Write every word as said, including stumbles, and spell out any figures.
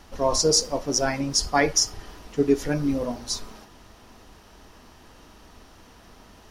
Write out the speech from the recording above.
the process of assigning spikes to different neurons.